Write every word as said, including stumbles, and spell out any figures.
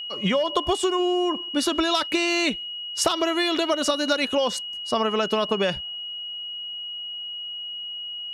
Jag har inte på snor! Bisa beli laki! Samreville, det var det satt i dari closed. Samreville itu na tobie.